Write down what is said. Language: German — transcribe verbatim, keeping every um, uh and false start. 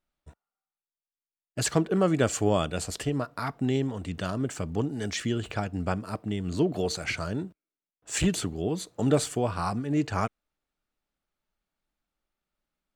Es kommt immer wieder vor, dass das Thema Abnehmen und die damit verbundenen Schwierigkeiten beim Abnehmen so groß erscheinen, viel zu groß, um das Vorhaben in die Tat